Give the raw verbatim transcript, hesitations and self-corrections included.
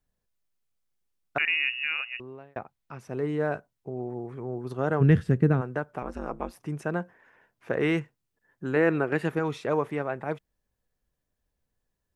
والله عسلية و- وصغيرة ونخشة كده، عندها بتاع مثلا أربعة وستين سنة. فايه اللي هي النغاشة فيها والشقاوة فيها بقى، انت عارف.